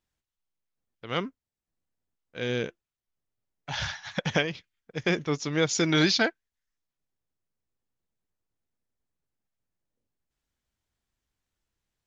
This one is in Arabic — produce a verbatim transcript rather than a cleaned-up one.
تمام. آه، أيوة. انت بتسميها سن ريشه.